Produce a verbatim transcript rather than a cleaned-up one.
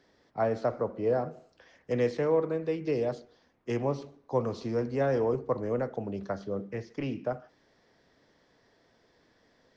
a esa propiedad. En ese orden de ideas, hemos conocido el día de hoy por medio de una comunicación escrita